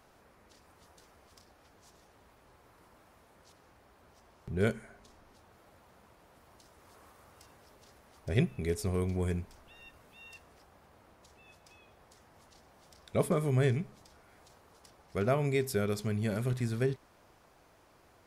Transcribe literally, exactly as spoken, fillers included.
Nö. Da hinten geht's noch irgendwo hin. Laufen wir einfach mal hin. Weil darum geht's ja, dass man hier einfach diese Welt